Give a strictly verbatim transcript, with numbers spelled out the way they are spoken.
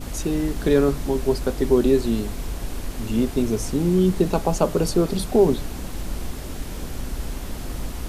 Você criando algumas categorias de, de itens assim e tentar passar por esses outros cômodos.